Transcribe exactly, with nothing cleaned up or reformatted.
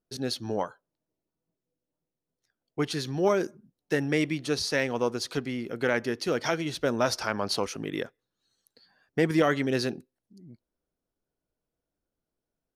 business more, which is more than maybe just saying, although this could be a good idea too, like how could you spend less time on social media? Maybe the argument isn't